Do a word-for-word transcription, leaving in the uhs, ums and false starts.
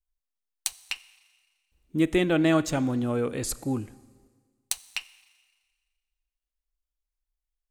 Nyithindo ne ochamo nyoyo e skul.